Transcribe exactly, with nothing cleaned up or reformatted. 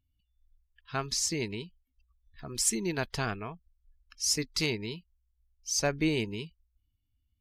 hamsini, hamsini na tano, sitini, sabini,